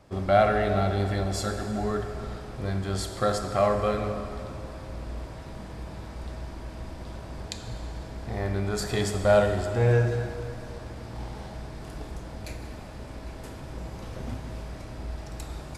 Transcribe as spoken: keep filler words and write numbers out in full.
The battery, not anything on the circuit board, and then just press the power button. And in this case, the battery is dead.